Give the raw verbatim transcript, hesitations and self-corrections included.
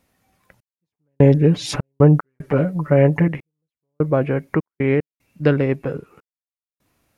His manager Simon Draper granted him a small budget to create the label.